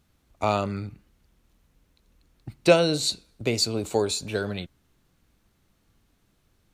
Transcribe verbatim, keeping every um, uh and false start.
um, does basically force Germany